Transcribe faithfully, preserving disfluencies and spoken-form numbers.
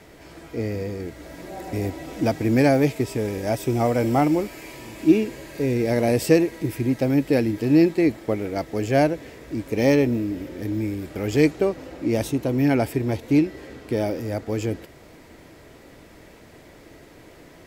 Eh, eh, la primera vez que se hace una obra en mármol, y eh, agradecer infinitamente al intendente por apoyar y creer en, en mi proyecto, y así también a la firma Steel que eh, apoya.